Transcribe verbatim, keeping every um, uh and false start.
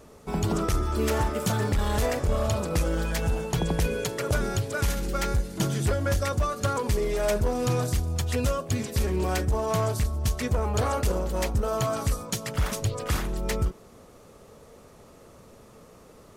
She say make her bust down me, I boss. She no pity my boss. Give am round of applause.